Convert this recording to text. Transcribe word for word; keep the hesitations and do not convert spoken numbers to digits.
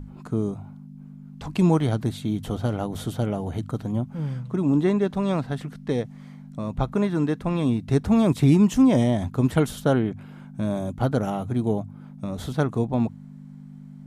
그 토끼몰이 하듯이 조사를 하고 수사를 하고 했거든요. 음. 그리고 문재인 대통령은 사실 그때 어, 박근혜 전 대통령이 대통령 재임 중에 검찰 수사를 에, 받으라. 그리고 어, 수사를 거부하면